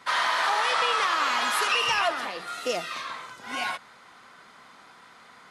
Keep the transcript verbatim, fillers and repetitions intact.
Oh, it'd be nice. It'd be nice. Okay, here. Yeah.